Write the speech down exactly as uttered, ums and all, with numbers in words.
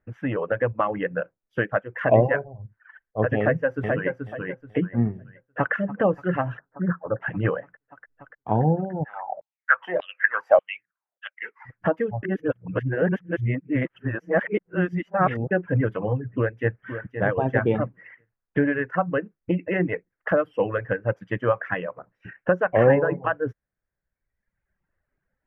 是有那个猫眼的，所以他就看一下，哦、他就看一下是谁，是谁，哎，嗯，他看到是他最好的朋友，哎，哦，他最好的朋友小明，他就变成我们的那年年下日记下这个朋友怎么会突然间突然间来我家？对对对，他们一一脸看到熟人，可能他直接就要开了嘛，但是他开到一半的时候。